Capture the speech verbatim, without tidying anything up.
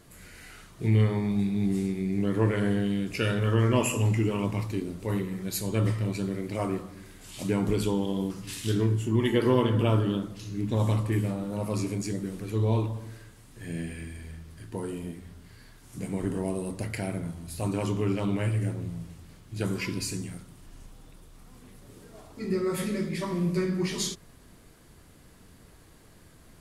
un, un, errore, cioè un errore nostro non chiudere la partita. Poi nel secondo tempo appena siamo rientrati abbiamo preso sull'unico errore in pratica di tutta la partita, nella fase difensiva abbiamo preso gol e, e poi abbiamo riprovato ad attaccare, ma stante la superiorità numerica non, non siamo riusciti a segnare. Quindi alla fine diciamo un tempo ciascuno.